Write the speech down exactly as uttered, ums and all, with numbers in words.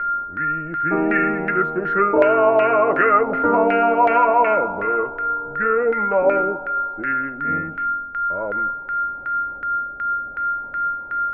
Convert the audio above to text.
Wie viel es geschlagen habe, genau seh ich an.